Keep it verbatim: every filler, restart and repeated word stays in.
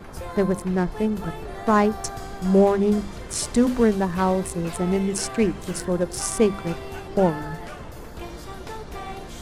There was nothing but fright, mourning, stupor in the houses, and in the streets a sort of sacred horror.